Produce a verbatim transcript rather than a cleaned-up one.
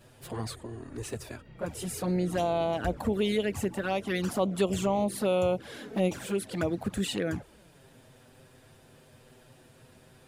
vraiment ce qu'on essaie de faire. Quand ils se sont mis à, à courir, et cetera, qu'il y avait une sorte d'urgence, euh, quelque chose qui m'a beaucoup touchée. Ouais.